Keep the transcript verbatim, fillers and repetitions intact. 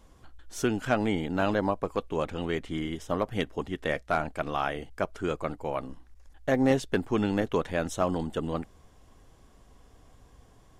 ซึ่งครั้งนี้นางได้มาปรากฏตัวถึงเวทีสําหรับเหตุผลที่แตกต่างกันหลายกับเทื่อก่อนๆแอกเนสเป็นผู้หนึ่งในตัวแทนชาวหนุ่มจํานวน